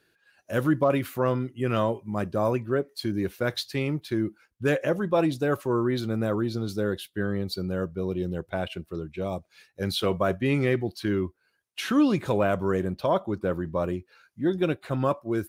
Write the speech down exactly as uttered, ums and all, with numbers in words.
Everybody from, you know, my dolly grip to the effects team to the, everybody's there for a reason. And that reason is their experience and their ability and their passion for their job. And so by being able to truly collaborate and talk with everybody, you're going to come up with